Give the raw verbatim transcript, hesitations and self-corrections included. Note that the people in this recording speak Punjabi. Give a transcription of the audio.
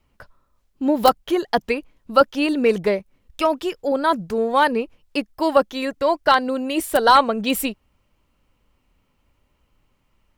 ਮੁਵੱਕਿਲ ਅਤੇ ਵਕੀਲ ਮਿਲ ਗਏ ਕਿਉਂਕਿ ਉਨ੍ਹਾਂ ਦੋਵਾਂ ਨੇ ਇੱਕੋ ਵਕੀਲ ਤੋਂ ਕਾਨੂੰਨੀ ਸਲਾਹ ਮੰਗੀ ਸੀ।